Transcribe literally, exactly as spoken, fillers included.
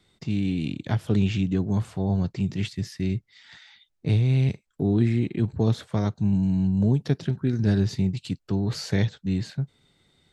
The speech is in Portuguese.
te afligir de alguma forma, te entristecer, é, hoje eu posso falar com muita tranquilidade, assim, de que tô certo disso,